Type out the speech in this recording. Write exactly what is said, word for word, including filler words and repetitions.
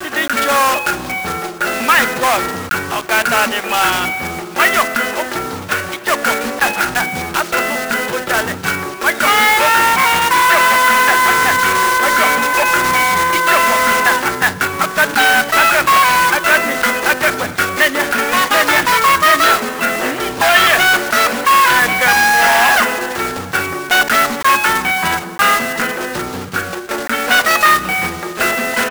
My God, Ogananima, Mayo, Ijoko, Asofu, Ojale, Mayo, Mayo, Ijoko, Akati, Akati, Akati, Akati, Nenya, Nenya, Nenya, oh yeah,